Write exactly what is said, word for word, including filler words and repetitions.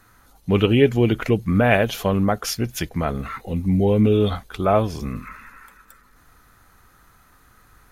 Moderiert wurde Club Med von Max Witzigmann und Murmel Clausen.